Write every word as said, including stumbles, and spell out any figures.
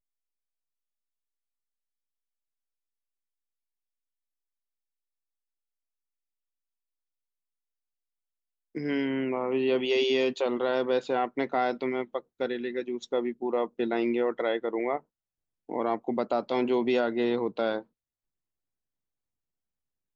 हम्म भाभी अब यही है, चल रहा है। वैसे आपने कहा है तो मैं पक करेले का जूस का भी पूरा पिलाएंगे और ट्राई करूंगा, और आपको बताता हूँ जो भी आगे होता है।